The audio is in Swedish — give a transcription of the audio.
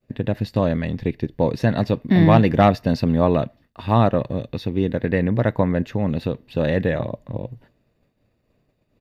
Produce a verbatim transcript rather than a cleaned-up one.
Det där förstår jag mig inte riktigt på. Sen alltså mm. en vanlig gravsten som ju alla har och, och så vidare, det är nu bara konventioner, så, så är det och, och